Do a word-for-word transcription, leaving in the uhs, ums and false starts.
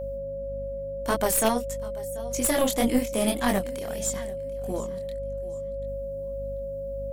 Papa Salt, sisarusten yhteinen adoptioisä, kuollut.